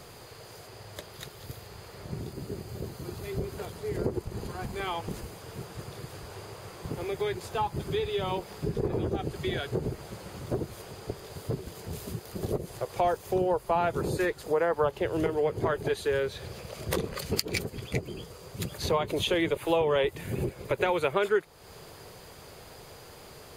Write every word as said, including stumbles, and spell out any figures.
I'm going to take this up here right now. I'm going to go ahead and stop the video, and there'll have to be a, a part four, five, or six, whatever. I can't remember what part this is, so I can show you the flow rate. But that was one hundred.